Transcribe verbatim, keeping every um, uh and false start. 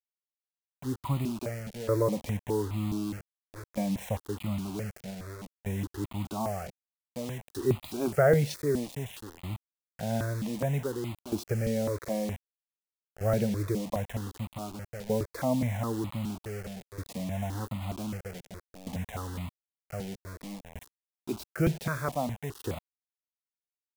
we're putting down a lot of people who then suffer during the winter, they, people die. So it's, it's a very serious issue, and if anybody says to me, okay, why don't we do it by twenty twenty-five, I say, well, tell me how we're going to do it in everything, and I haven't had anybody even tell me how we're going to do it. It's good to have ambition,